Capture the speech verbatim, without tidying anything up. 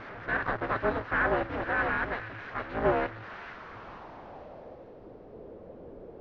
นะขอขอโทษลูกค้าเลยที่อยู่หน้าร้านเนี่ยขอโทษ